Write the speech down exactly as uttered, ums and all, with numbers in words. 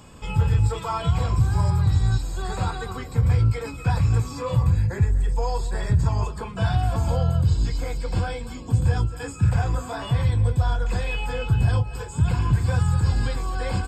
But if somebody else wants, cause I think we can make it, in fact, I'm sure. And if you fall, stand tall and come back for more. You can't complain, you was dealt this hell of a hand without a man feeling helpless. Because too many things